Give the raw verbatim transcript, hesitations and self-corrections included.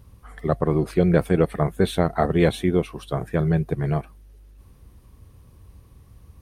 La producción de acero francesa habría sido sustancialmente menor.